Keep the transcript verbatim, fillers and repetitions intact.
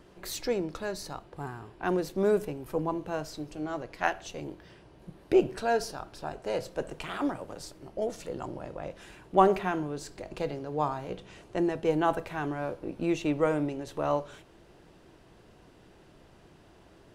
Extreme close-up. Wow. And was moving from one person to another, catching big close-ups like this, but the camera was an awfully long way away. One camera was get getting the wide, then there'd be another camera, usually roaming as well,